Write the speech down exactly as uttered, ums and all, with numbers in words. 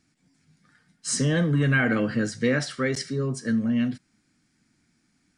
San Leonardo has vast rice fields and land.